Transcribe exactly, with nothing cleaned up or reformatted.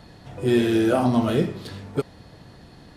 e, anlamayı.